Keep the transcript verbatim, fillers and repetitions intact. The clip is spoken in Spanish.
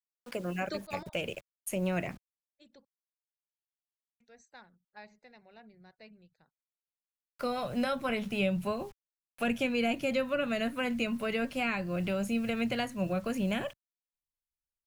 que en una ¿Tú cómo? refractaria. Señora, ¿Y tú cómo están? A ver si tenemos la misma técnica. ¿cómo? No por el tiempo. Porque mira que yo por lo menos por el tiempo yo qué hago, yo simplemente las pongo a cocinar